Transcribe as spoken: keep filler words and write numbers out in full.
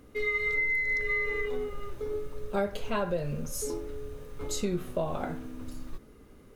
Are cabins too far?